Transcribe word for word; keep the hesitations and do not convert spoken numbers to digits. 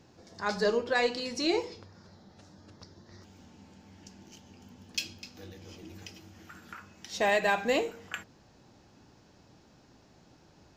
आप ज़रूर ट्राई कीजिए। शायद आपने